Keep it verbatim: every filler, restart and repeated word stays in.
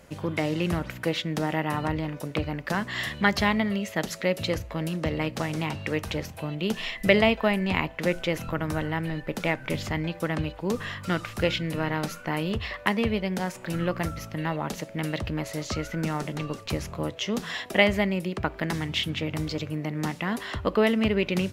మీకు daily notification ద్వారా రావాలి అనుకుంటే కనుక మా ఛానల్ని సబ్స్క్రైబ్ చేసుకొని బెల్ ఐకాన్ని యాక్టివేట్ చేసుకోండి. బెల్ ఐకాన్ని యాక్టివేట్ చేసుకోవడం వల్ల మేము పెట్టే అప్డేట్స్ అన్నీ కూడా మీకు నోటిఫికేషన్ ద్వారా వస్తాయి. అదేవిధంగా స్క్రీన్లో కనిపిస్తున్న వాట్సాప్ నెంబర్కి మెసేజ్ చేసి మీ ఆర్డర్ని బుక్ చేసుకోవచ్చు. ప్రైస్ అనేది పక్కన మెన్షన్ చేయడం జరిగిందనమాట. ఒకవేళ మీరు వీటిని